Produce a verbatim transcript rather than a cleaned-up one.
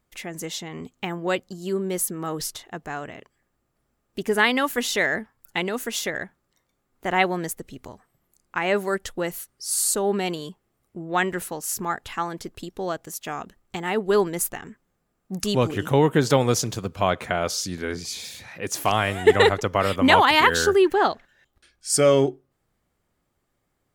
transition and what you miss most about it. Because I know for sure, I know for sure that I will miss the people. I have worked with so many wonderful, smart, talented people at this job, and I will miss them deeply. Look, your coworkers don't listen to the podcast. You just, it's fine. You don't have to butter them no, up. No, I here. actually will. So